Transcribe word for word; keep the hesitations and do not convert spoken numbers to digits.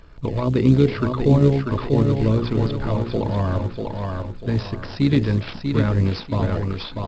But while the English recoiled before the blows of his powerful arm, they succeeded in routing his followers.